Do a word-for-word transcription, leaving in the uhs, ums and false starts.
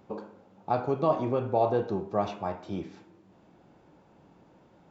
I could not even bother to brush my teeth.